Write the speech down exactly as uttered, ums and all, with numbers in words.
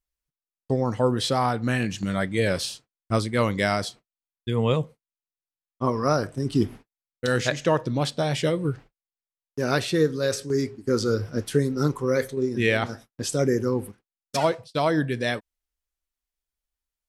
corn herbicide management, I guess. How's it going, guys? Doing well. All right. Thank you. Ferris, you start the mustache over? Yeah, I shaved last week because uh, I trimmed incorrectly. And yeah. I, I started over. Sawyer did that.